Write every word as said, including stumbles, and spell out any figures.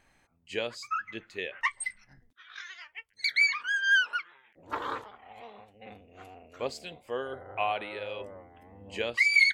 Just the tip. Bustin' Fur Audio. Just